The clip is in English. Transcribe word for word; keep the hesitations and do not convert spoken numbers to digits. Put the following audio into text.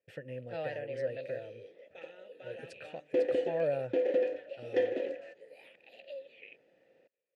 different name like oh, that. I don't it was even like, remember. Um, like it's, Ca- it's Cara. Um,